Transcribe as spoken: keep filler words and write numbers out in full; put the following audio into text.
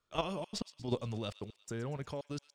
also people on the left, they don't want to call this